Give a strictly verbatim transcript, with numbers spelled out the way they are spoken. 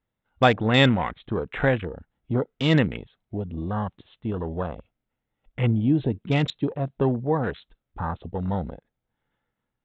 Like landmarks to a treasure, your enemies would love to steal away and use against you at the worst possible moment.